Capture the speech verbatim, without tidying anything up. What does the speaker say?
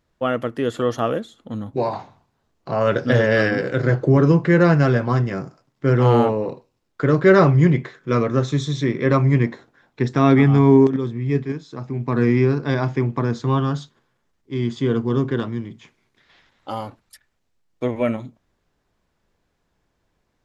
jugar el partido, ¿eso lo sabes o no? Buah. A ver, No se sabe, ¿no? eh, recuerdo que era en Alemania, Ah, pero creo que era Múnich, la verdad, sí, sí, sí, era Múnich, que estaba ah, viendo los billetes hace un par de días, eh, hace un par de semanas, y sí, recuerdo que era Múnich. ah. Pues bueno.